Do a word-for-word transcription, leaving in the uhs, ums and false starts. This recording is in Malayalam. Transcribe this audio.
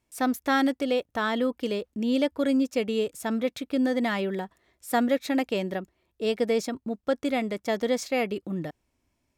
സംസ്ഥാനത്തിലെ താലൂക്കിലെ നീലക്കുറിഞ്ഞിച്ചെടിയെ സംരക്ഷിക്കുന്നതിനായുള്ള സംരക്ഷണ കേന്ദ്രം ഏകദേശം മുപ്പത്തിരണ്ട് ചതുരശ്ര അടി ഉണ്ട്